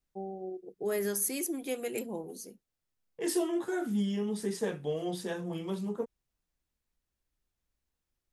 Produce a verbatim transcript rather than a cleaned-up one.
O, o Exorcismo de Emily Rose. Esse eu nunca vi, eu não sei se é bom ou se é ruim, mas nunca.